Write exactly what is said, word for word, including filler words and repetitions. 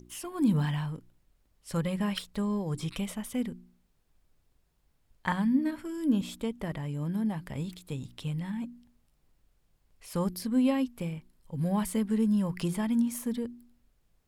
そうに笑う。それが人をおじけさせる。あんな風にしてたら世の中生きていけない。そうつぶやいて思わせぶりに置き去りにする。